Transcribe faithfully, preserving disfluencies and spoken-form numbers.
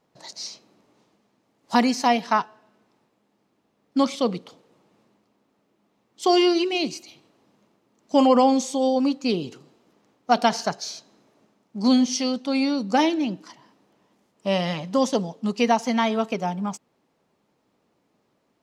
たち、ファリサイ派の人々、そういうイメージでこの論争を見ている私たち、群衆という概念から、えー、どうしても抜け出せないわけであります。